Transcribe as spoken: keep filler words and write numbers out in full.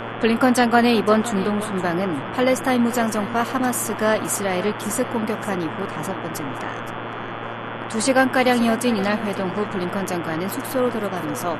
블링컨 장관의 이번 중동 순방은 팔레스타인 무장정파 하마스가 이스라엘을 기습 공격한 이후 다섯 번째입니다. 두 시간가량 이어진 이날 회동 후 블링컨 장관은 숙소로 들어가면서